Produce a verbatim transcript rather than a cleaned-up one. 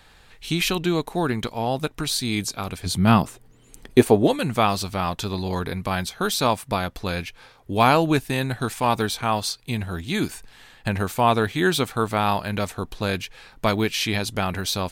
he shall do according to all that proceeds out of his mouth. If a woman vows a vow to the Lord and binds herself by a pledge while within her father's house in her youth, and her father hears of her vow and of her pledge by which she has bound herself